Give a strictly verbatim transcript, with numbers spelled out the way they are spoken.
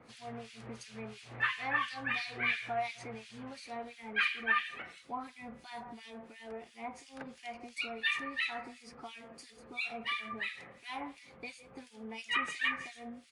morning in Pennsylvania. Randall Dunn died in a car accident. He was driving at a speed of one hundred five miles per hour and accidentally crashed into a tree, causing his car to explode and kill him. Randall lived through nineteen seventy-seven